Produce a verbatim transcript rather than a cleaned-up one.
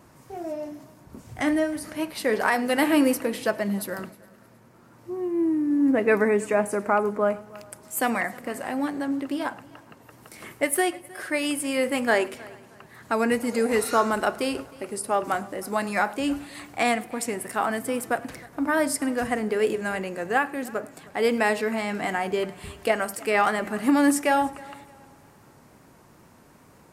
And those pictures. I'm gonna hang these pictures up in his room. Mm, like over his dresser probably. Somewhere, because I want them to be up. It's like crazy to think like, I wanted to do his twelve month update, like his twelve month, his one year update. And of course he has a cut on his face, but I'm probably just gonna go ahead and do it even though I didn't go to the doctor's, but I did measure him and I did get on a scale and then put him on the scale.